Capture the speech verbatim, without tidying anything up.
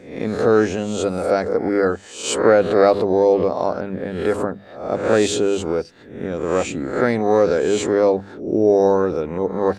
incursions and the fact that we are spread throughout the world in, in different uh, places with, you know, the Russia-Ukraine war, the Israel war, the North